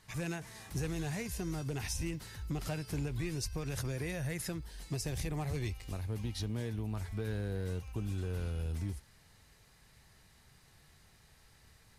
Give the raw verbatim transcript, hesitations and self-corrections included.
حذنا زميلنا هيثم بن حسين من قناة البين سبور الإخبارية. هيثم مساء الخير ومرحبا بك. مرحبا بك جمال ومرحبا بكل ضيوف